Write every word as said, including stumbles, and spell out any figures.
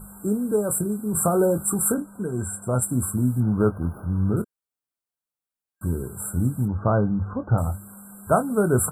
in der Fliegenfalle zu finden ist, was die Fliegen wirklich mögen. Fliegenfallenfutter, dann würde